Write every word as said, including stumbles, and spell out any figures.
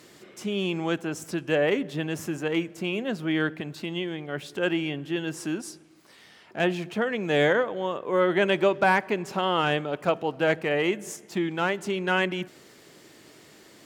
eighteen with us today, Genesis eighteen, as we are continuing our study in Genesis. As you're turning there, we're going to go back in time a couple decades to nineteen ninety.